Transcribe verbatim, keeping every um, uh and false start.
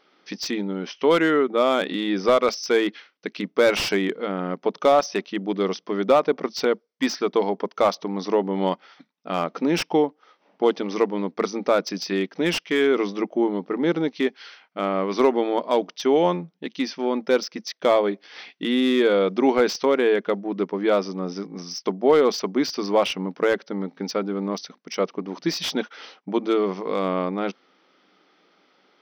офіційну історію, да, і зараз цей такий перший е, подкаст, який буде розповідати про це. Після того подкасту ми зробимо е, книжку, потім зробимо презентацію цієї книжки, роздрукуємо примірники, е, зробимо аукціон, якийсь волонтерський цікавий. І е, друга історія, яка буде пов'язана з, з тобою особисто, з вашими проєктами кінця дев'яностих, початку двохтисячних, буде в е,